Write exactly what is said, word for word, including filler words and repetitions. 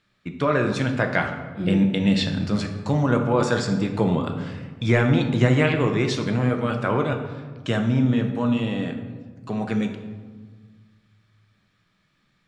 y toda la atención está acá, mm. en, en ella. Entonces, ¿cómo la puedo hacer sentir cómoda? Y a mí, y hay algo de eso que no me había dado hasta ahora, que a mí me pone como que me...